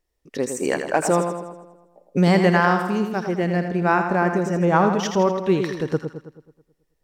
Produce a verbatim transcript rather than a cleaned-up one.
interessiert. Also, wir haben dann auch vielfach in diesen Privatradios auch den Sport berichtet.